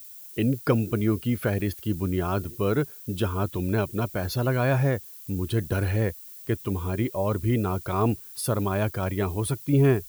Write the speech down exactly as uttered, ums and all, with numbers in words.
इन कंपनियों की फ़हरिस्त की बुनियाद पर जहां तुमने अपना पैसा लगाया है, मुझे डर है कि तुम्हारी और भी नाकाम सरमायाकारियां हो सकती हैं।